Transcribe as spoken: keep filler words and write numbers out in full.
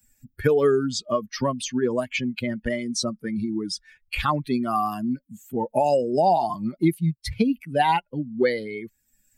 pillars of Trump's reelection campaign, something he was counting on for all along. If you take that away,